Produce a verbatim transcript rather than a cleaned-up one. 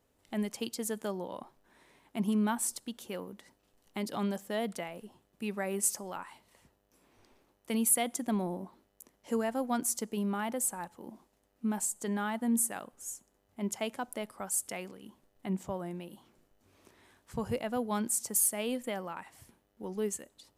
and the teachers of the law, and he must be killed, and on the third day be raised to life." Then he said to them all, "Whoever wants to be my disciple must deny themselves and take up their cross daily and follow me. For whoever wants to save their life will lose it,